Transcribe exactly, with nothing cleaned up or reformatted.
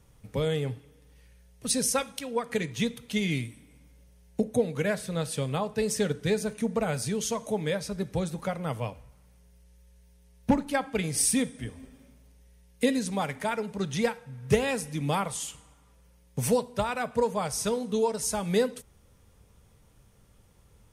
acompanham. Você sabe que eu acredito que o Congresso Nacional tem certeza que o Brasil só começa depois do Carnaval. Porque, a princípio, eles marcaram para o dia dez de março votar a aprovação do orçamento